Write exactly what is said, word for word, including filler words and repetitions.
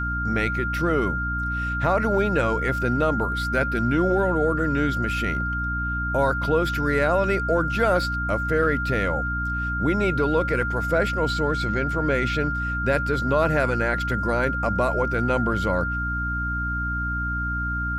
make it true. How do we know if the numbers that the New World Order news machine are close to reality or just a fairy tale? We need to look at a professional source of information that does not have an axe to grind about what the numbers are.